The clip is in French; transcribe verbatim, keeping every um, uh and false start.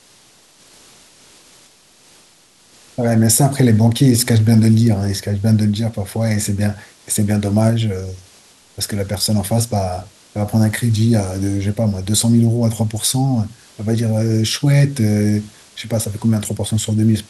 Ouais, mais ça, après, les banquiers, ils se cachent bien de le dire, hein. Ils se cachent bien de le dire parfois, et c'est bien, et c'est bien dommage, euh, parce que la personne en face, bah, elle va prendre un crédit à, de, je sais pas moi, deux cent mille euros à trois pour cent. Elle va dire, euh, chouette, euh, je sais pas, ça fait combien trois pour cent sur deux mille?